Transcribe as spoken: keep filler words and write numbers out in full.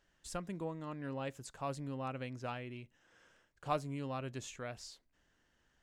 something going on in your life that's causing you a lot of anxiety, causing you a lot of distress.